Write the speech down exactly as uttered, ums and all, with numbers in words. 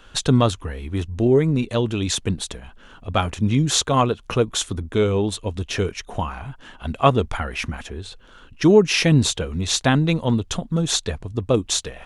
Mister Musgrave is boring the elderly spinster about new scarlet cloaks for the girls of the church choir and other parish matters. George Shenstone is standing on the topmost step of the boat stair.